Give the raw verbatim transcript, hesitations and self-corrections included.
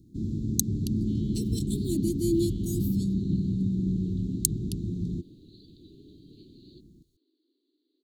Eƒe amadede nye kɔfi.